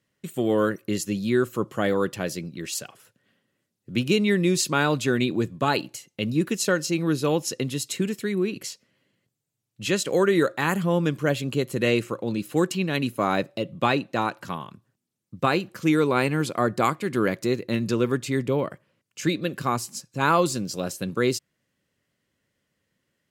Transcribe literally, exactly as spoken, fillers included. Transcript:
twenty-four is the year for prioritizing yourself. Begin your new smile journey with Byte, and you could start seeing results in just two to three weeks. Just order your at-home impression kit today for only fourteen ninety-five at byte dot com. Byte clear liners are doctor-directed and delivered to your door. Treatment costs thousands less than braces.